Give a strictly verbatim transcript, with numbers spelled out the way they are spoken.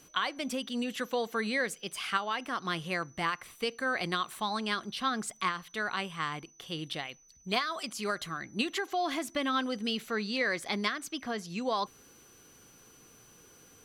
I've been taking Nutrafol for years. It's how I got my hair back thicker and not falling out in chunks after I had K J. Now it's your turn. Nutrafol has been on with me for years, and that's because you all